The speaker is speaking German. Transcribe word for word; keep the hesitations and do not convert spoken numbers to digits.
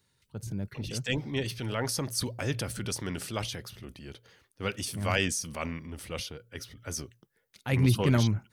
Spritze in der Küche. Ich denke mir, ich bin langsam zu alt dafür, dass mir eine Flasche explodiert. Weil ich ja. weiß, wann eine Flasche explodiert. Also eigentlich genau.